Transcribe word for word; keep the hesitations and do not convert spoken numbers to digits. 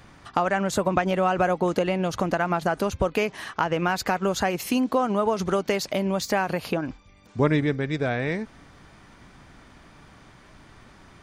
Ahora nuestro compañero Álvaro Coutelén nos contará más datos porque, además, Carlos, hay cinco nuevos brotes en nuestra región. Bueno, y bienvenida, ¿eh?